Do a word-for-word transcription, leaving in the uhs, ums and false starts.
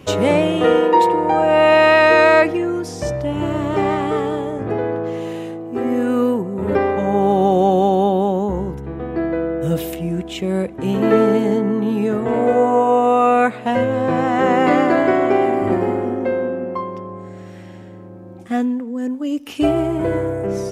changed where you stand. You hold the future in your hand. And when we kiss,